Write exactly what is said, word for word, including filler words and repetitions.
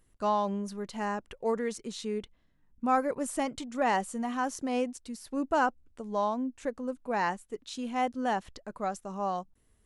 Gongs were tapped, orders issued. Margaret was sent to dress, and the housemaids to swoop up the long trickle of grass that she had left across the hall.